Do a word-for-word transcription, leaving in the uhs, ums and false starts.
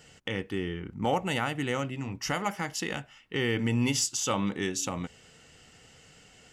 at øh, Morten og jeg, vi laver lige nogle Traveller-karakterer, øh, med Nis som, øh, som